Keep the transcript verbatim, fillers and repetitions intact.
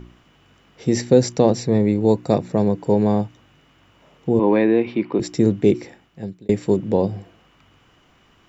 His first thoughts when we woke up from a coma were whether he could still bake and play football.